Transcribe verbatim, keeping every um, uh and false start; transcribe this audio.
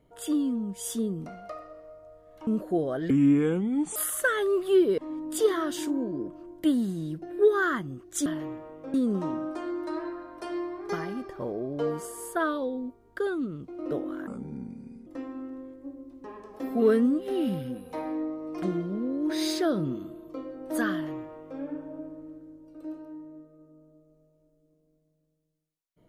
惊心。火连三月，家书抵万金。白头搔更短，浑欲不胜簪。